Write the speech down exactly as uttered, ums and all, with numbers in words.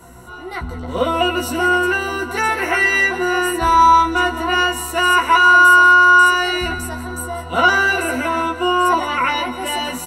ارسل ترحيبنا مثل السحاب ارحبوا عد